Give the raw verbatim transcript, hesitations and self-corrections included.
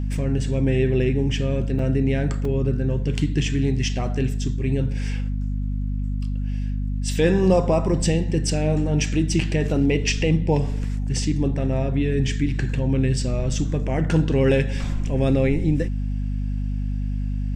Es war meine Überlegung schon, den Andi Njankpo oder den Ottokar Kitaschwili in die Startelf zu bringen. Es fehlen noch ein paar Prozent jetzt an, an Spritzigkeit, an Matchtempo. Das sieht man dann auch, wie er ins Spiel gekommen ist. Eine super Ballkontrolle, aber noch in der